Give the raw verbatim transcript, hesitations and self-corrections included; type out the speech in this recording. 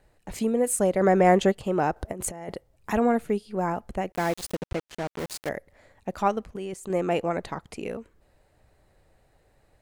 A few minutes later, my manager came up and said, I don't want to freak you out, but that guy just took a picture of your skirt. I called the police and they might want to talk to you.